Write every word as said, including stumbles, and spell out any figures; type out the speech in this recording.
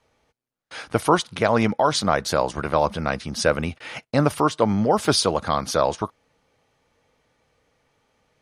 The first gallium arsenide cells were developed in nineteen seventy, and the first amorphous silicon cells were